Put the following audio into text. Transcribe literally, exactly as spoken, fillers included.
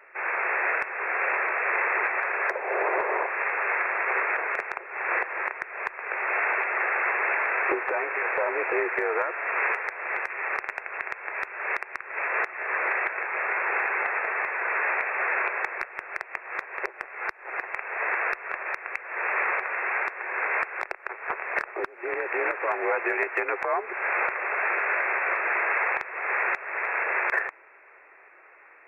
Thank you, Tommy. Please use up. Juliet Uniform, you are Juliet Uniform.